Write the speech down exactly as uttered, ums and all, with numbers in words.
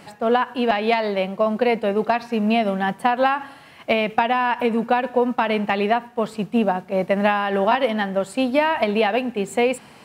Ikastola Ibaialde, en concreto Educar sin Miedo, una charla eh, para educar con parentalidad positiva que tendrá lugar en Andosilla el día veintiséis.